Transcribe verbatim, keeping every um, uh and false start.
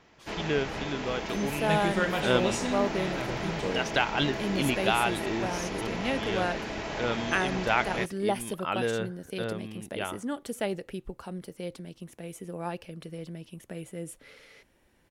viele, viele Leute um, ähm, dass da alles illegal ist und wir ähm, im Darknet eben alle, ähm, ja. Not to say that people come to theatre making spaces or I came to theatre making spaces